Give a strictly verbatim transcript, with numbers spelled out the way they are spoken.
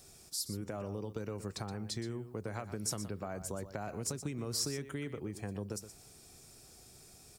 smooth out a little bit over time too, where there have been some divides like that, where it's like we mostly agree, but we've handled this